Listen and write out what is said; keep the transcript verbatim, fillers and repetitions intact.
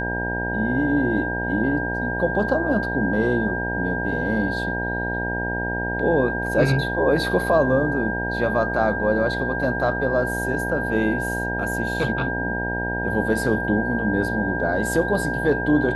E, e, e comportamento com o meio, com o meio ambiente. Pô, a gente Uhum. ficou, a gente ficou falando de Avatar agora. Eu acho que eu vou tentar pela sexta vez assistir. Eu vou ver se eu durmo no mesmo lugar. E se eu conseguir ver tudo, eu